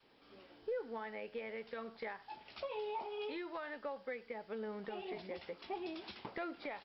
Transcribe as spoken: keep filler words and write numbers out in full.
You want to get it, don't ya? You want to go break that balloon, don't you, Sissy? Don't ya?